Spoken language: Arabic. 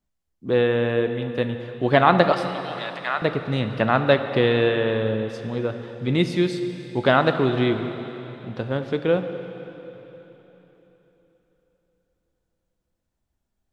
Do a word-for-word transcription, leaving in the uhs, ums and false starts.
ب مين تاني؟ وكان عندك أصلًا هجوم، يعني أنت كان عندك اتنين، كان عندك اسمه إيه ده، فينيسيوس وكان عندك رودريجو، أنت فاهم الفكرة؟